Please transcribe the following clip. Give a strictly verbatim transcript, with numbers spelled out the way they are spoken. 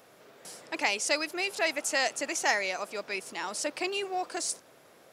Okay, so we've moved over to, to this area of your booth now. So can you walk us